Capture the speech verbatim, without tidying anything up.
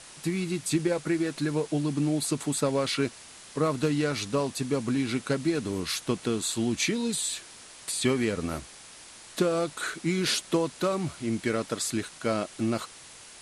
видеть тебя!» — приветливо улыбнулся Фусаваши. «Правда, я ждал тебя ближе к обеду. Что-то случилось?» «Все верно». «Так, и что там?» — император слегка нах...